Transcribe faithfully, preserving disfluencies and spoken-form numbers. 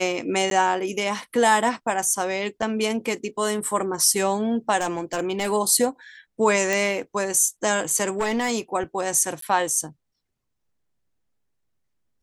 me da ideas claras para saber también qué tipo de información para montar mi negocio puede, puede estar- ser buena y cuál puede ser falsa.